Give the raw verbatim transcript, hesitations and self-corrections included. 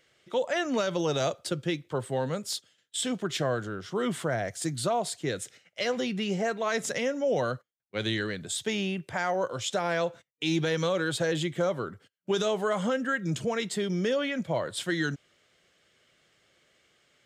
and level it up to peak performance. Superchargers, roof racks, exhaust kits, L E D headlights, and more. Whether you're into speed, power, or style, eBay Motors has you covered. With over one hundred twenty-two million parts for your